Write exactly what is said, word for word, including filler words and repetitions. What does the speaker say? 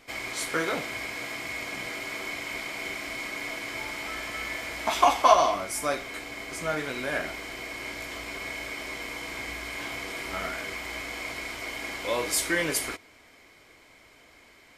It's pretty good. Oh, it's like it's not even there. Alright. Well, the screen is pretty